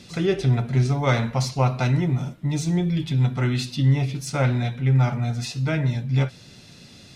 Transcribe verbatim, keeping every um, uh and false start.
Настоятельно призываем посла Танина незамедлительно провести неофициальное пленарное заседание для